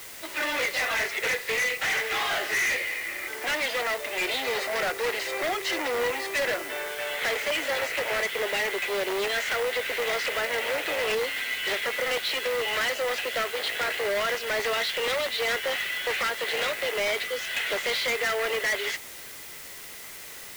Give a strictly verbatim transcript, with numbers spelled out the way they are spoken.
Na Regional Pinheirinho, os moradores continuam esperando. Faz seis anos que eu moro aqui no bairro do Pinheirinho. A saúde aqui do nosso bairro é muito ruim. Já foi prometido mais um hospital vinte e quatro horas, mas eu acho que não adianta o fato de não ter médicos. Você chega à unidade de